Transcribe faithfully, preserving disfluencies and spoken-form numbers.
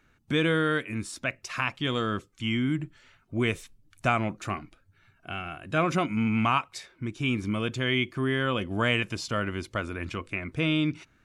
bitter and spectacular feud with Donald Trump. Uh, Donald Trump mocked McCain's military career like right at the start of his presidential campaign.